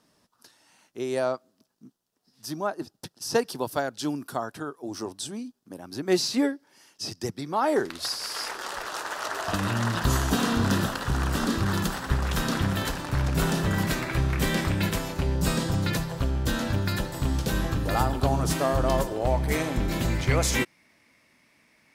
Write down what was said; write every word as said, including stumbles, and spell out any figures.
Et euh, dis-moi, celle qui va faire June Carter aujourd'hui, mesdames et messieurs, c'est Debbie Myers. Well, I'm gonna start out walking just